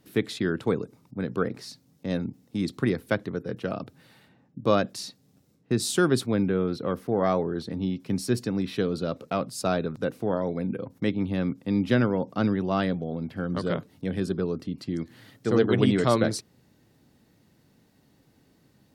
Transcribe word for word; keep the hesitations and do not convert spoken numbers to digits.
fix your toilet when it breaks, and he's pretty effective at that job. But his service windows are four hours, and he consistently shows up outside of that four-hour window, making him, in general, unreliable in terms okay. of you know his ability to deliver so when, when you comes, expect.